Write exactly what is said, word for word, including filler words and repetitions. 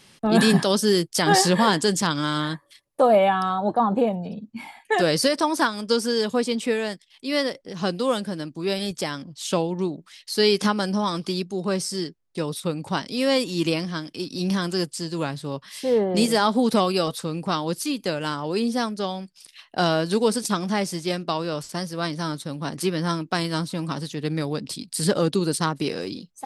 一定都是讲实话很正常啊。对啊，我干嘛骗你？对，所以通常都是会先确认，因为很多人可能不愿意讲收入，所以他们通常第一步会是有存款，因为以联行以银行这个制度来说，是你只要户头有存款，我记得啦，我印象中呃，如果是常态时间保有三十万以上的存款，基本上办一张信用卡是绝对没有问题，只是额度的差别而已。